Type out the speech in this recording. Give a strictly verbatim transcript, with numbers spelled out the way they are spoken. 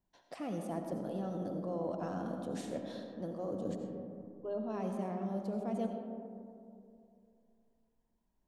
看一下怎么样能够啊，就是能够就是规划一下，然后就是发现